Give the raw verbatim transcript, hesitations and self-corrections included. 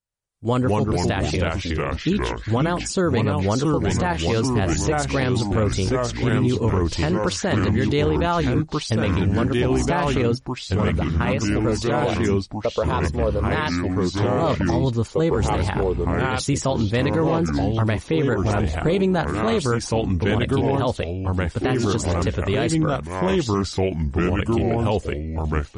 Wonderful, wonderful pistachios. pistachios. Each one-ounce serving one of Wonderful serving Pistachios of has six grams of protein, giving you over ten percent of your daily value and making Wonderful Pistachios one of the highest protein ones. But perhaps more than that, I love all of the flavors they have. The sea salt and vinegar ones are my favorite when I'm craving that flavor but want to keep it healthy. But that's just the tip of the iceberg.